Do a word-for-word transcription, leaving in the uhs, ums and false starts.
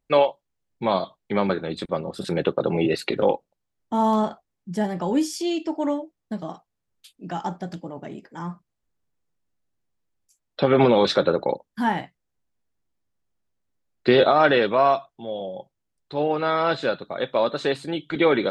の、まあ、今までの一番のおすすめとかでもいいですけど。ああ、じゃあなんか美味しいところ、なんか、があったところがいいかな。食べ物が美味しかったとこ。はい。であれば、もう、東南アジアとか、やっぱ私エスニック料理が